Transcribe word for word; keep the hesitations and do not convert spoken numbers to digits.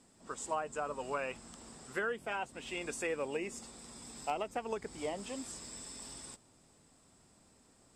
for slides out of the way. Very fast machine to say the least. Uh, let's have a look at the engines.